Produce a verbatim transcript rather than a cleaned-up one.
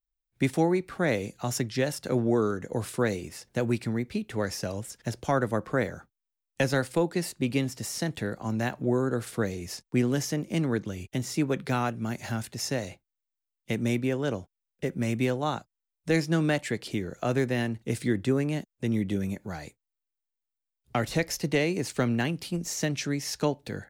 Before we pray, I'll suggest a word or phrase that we can repeat to ourselves as part of our prayer. As our focus begins to center on that word or phrase, we listen inwardly and see what God might have to say. It may be a little. It may be a lot. There's no metric here other than if you're doing it, then you're doing it right. Our text today is from nineteenth century sculptor